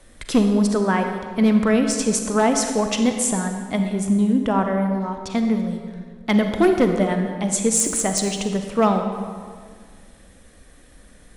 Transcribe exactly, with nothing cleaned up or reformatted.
The king was delighted, and embraced his thrice fortunate son and his new daughter-in-law tenderly, and appointed them as his successors to the throne.